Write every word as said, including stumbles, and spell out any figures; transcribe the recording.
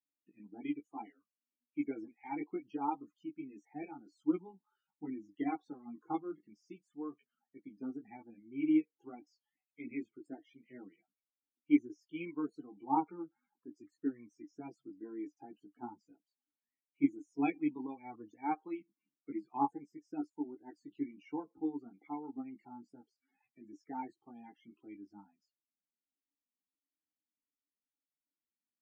and ready to fire. He does an adequate job of keeping his head on a swivel when his gaps are uncovered and seeks work if he doesn't have an immediate threats in his protection area. He's a scheme-versatile blocker that's experienced success with various types of concepts. He's a slightly below-average athlete, but he's often successful with executing short pulls on power running concepts and disguised play-action play designs.